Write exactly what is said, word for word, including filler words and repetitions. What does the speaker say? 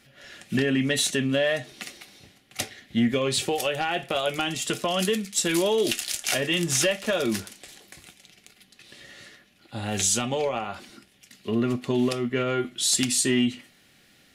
Nearly missed him there. You guys thought I had, but I managed to find him. Two all. Edin Dzeko. Uh, Zamora. Liverpool logo. C C